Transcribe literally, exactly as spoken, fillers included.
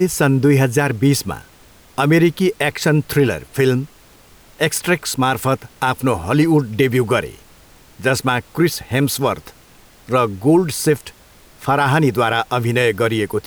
सन् दुई हजार बिसमा अमेरिकी एक्सन थ्रिलर फिल्म एक्सट्रेक्स मार्फत आफ्नो हलिउड डेब्यू गरे, जसमा क्रिस हेम्सवर्थ र गोल्डसिफ्ट फराहानीद्वारा अभिनय गरिएको